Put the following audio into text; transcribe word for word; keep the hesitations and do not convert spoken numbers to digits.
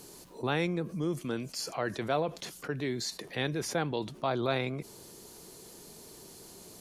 Lang movements are developed, produced, and assembled by Lang